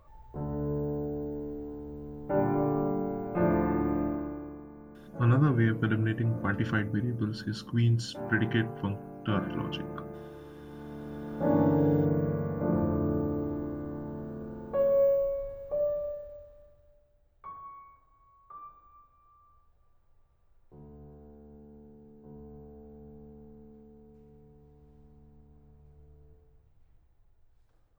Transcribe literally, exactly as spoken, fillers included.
Another way of eliminating quantified variables is Quine's predicate-functor logic.